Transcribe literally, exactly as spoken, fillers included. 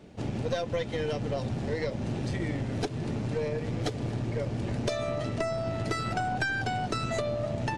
without breaking it up at all. Here we go. Two, ready, go.